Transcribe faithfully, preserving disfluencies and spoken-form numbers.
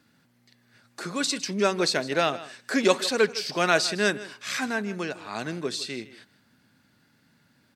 그것이 중요한 것이 아니라 그 역사를 주관하시는 하나님을 아는 것이